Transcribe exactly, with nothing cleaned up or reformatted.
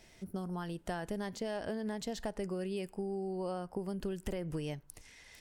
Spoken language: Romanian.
normalitate, în, acea, în aceeași categorie cu uh, cuvântul trebuie.